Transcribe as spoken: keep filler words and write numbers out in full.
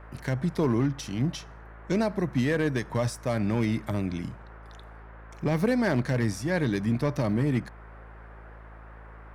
Capitolul cinci. În apropiere de coasta Noii Anglii. La vremea în care ziarele din toată America